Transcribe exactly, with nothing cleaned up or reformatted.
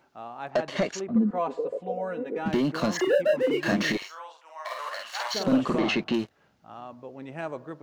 Uh, I've had to sleep across the floor in the guy's dorm to keep them from getting the girls' dorm. Uh, but when you have a group of